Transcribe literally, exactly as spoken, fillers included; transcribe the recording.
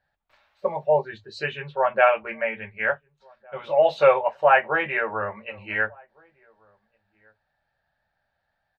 Some of Halsey's decisions were undoubtedly made in here. There was also a flag radio room in here.